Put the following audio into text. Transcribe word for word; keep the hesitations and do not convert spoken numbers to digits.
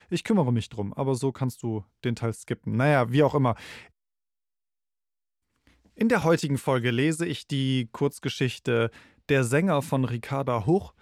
Ich kümmere mich drum, aber so kannst du den Teil skippen. Naja, wie auch immer. In der heutigen Folge lese ich die Kurzgeschichte Der Sänger von Ricarda Huch